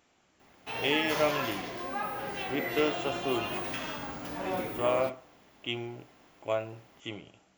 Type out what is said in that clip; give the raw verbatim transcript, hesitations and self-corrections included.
A. Ramli, Victor Sassoon, Chua Gim Guan Jimmy.